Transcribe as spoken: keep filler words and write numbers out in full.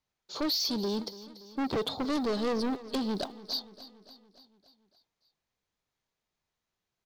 Phosphilide, on peut trouver des raisons évidentes.